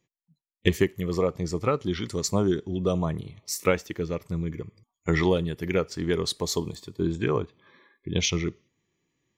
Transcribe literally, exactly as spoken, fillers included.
Эффект невозвратных затрат лежит в основе лудомании, страсти к азартным играм. Желание отыграться и вера в способность это сделать, конечно же,